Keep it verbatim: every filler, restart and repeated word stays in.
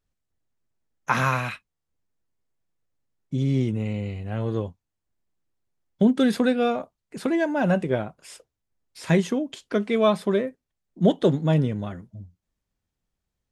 ああ、いいね。なるほど。本当にそれが、それがまあ、なんていうか、さ最初きっかけはそれもっと前にもある。うん